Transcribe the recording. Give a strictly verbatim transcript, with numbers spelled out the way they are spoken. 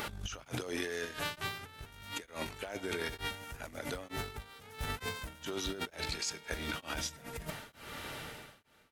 شهدای گرانقدر همدان جزو برجسته ترین ها هستند.